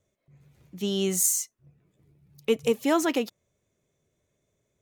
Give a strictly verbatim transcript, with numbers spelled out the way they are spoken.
these, it, it feels like a